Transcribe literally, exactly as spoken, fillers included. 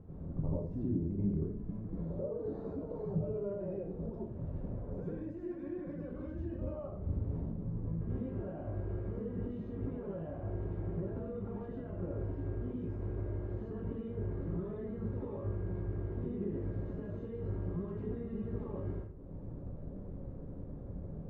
cause serious injury.